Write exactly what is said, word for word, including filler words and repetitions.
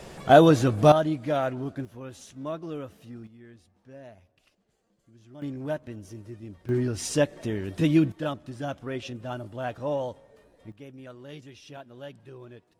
I was a bodyguard working for a smuggler a few years back. He was running weapons into the Imperial sector until you dumped his operation down a black hole and gave me a laser shot in the leg doing it.